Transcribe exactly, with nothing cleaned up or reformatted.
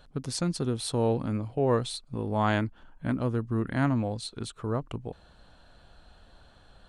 but the sensitive soul in the horse, the lion, and other brute animals is corruptible.